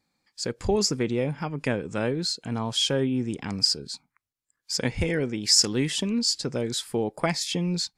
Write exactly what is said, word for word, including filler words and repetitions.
So pause the video, have a go at those, and I'll show you the answers. So here are the solutions to those four questions,